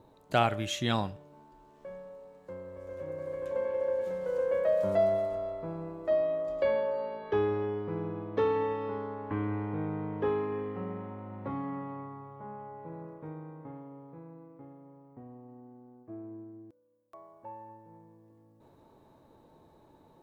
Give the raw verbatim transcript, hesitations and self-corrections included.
درویشیان.